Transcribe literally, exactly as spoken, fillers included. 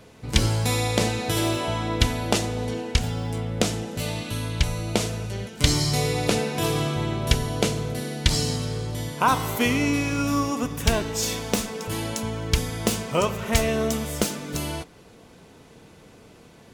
I feel the touch of hands